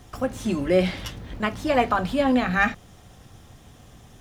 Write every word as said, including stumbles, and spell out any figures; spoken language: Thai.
โคตรหิวเลยนัดที่อะไรตอนเที่ยงเนี่ยฮะ